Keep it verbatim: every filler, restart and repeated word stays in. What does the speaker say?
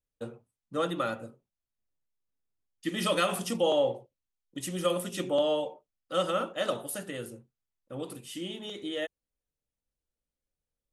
Não animada. O time jogava futebol. O time joga futebol. Aham, é não, com certeza. É um outro time e é.